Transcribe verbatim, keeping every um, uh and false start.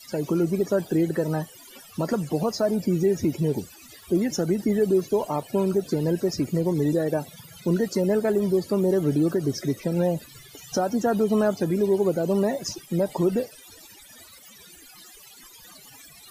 Psychology के साथ trade करना है, मतलब बहुत सारी चीज़ें सीखने को। तो ये सभी चीज़ें दोस्तों आपको उनके चैनल पे सीखने को मिल जाएगा। उनके चैनल का लिंक दोस्तों मेरे वीडियो के डिस्क्रिप्शन में है। साथ ही साथ दोस्तों मैं आप सभी लोगों को बता दूं, मैं मैं खुद